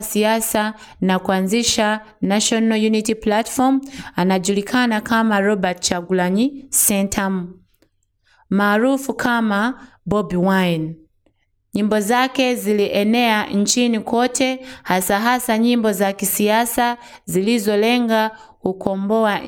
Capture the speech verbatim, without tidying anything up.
siasa na kuanzisha National Unity Platform anajulikana kama Robert Kyagulanyi Ssentamu, maarufu kama Bobi Wine. Nyimbo zake zilienea nchini kote, hasa hasa nyimbo za kisiasa zilizolenga kukomboa